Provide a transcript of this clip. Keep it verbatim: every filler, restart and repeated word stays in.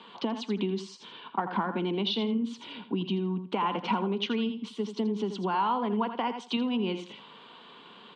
us reduce our carbon emissions. We do data telemetry systems as well. And what that's doing is